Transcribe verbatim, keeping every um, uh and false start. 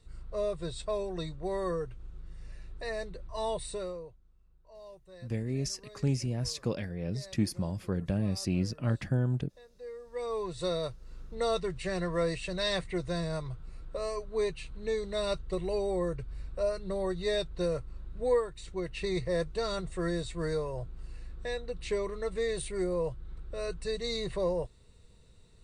of his holy word, and also all that various ecclesiastical areas, too small for a diocese, are termed. And there arose uh, another generation after them, uh, which knew not the Lord, uh, nor yet the works which he had done for Israel. And the children of Israel uh, did evil